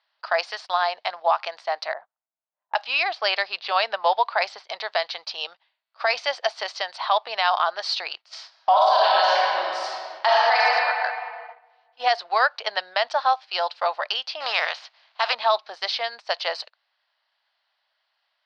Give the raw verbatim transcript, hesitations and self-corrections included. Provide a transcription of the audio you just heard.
crisis line, and walk-in center. A few years later, he joined the Mobile Crisis Intervention Team, Crisis Assistance Helping Out on the Streets, also known as CAHOOTS, as a crisis worker. He has worked in the mental health field for over eighteen years, having held positions such as